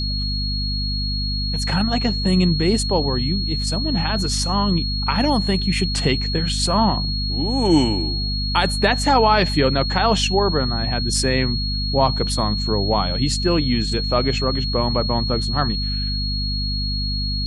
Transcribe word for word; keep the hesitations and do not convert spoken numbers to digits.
It's kind of like a thing in baseball where you, if someone has a song, I don't think you should take their song. Ooh. I, that's how I feel. Now, Kyle Schwarber and I had the same walk-up song for a while. He still uses it, Thuggish Ruggish Bone by Bone Thugs and Harmony.